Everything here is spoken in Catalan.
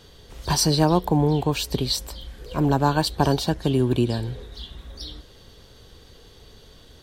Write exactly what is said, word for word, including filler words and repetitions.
Passejava com un gos trist, amb la vaga esperança que li obriren.